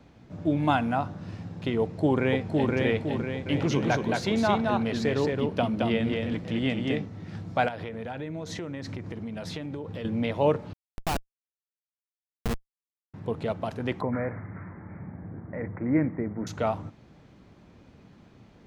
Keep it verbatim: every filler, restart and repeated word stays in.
humana que ocurre, ocurre, entre, ocurre entre, incluso la, la, cocina, la cocina, el mesero, el mesero y también, también el cliente, el cliente, para generar emociones que termina siendo el mejor, porque aparte de comer, el cliente busca